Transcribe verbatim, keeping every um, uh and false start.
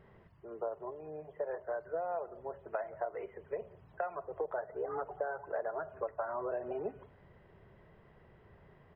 Bangungi secara almost buying have a secret. Come to Tokasi, Mata, Adamas, for Panavar and Nini.